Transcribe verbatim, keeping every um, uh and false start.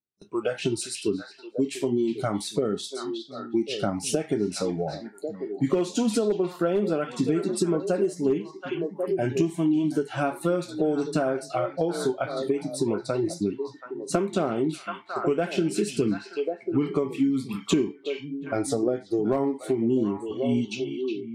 the production system, which phoneme comes first, which comes second, and so on. Because two syllable frames are activated simultaneously, and two phonemes that have first order tags are also activated simultaneously. Sometimes the production system will confuse the two and select the wrong phoneme for each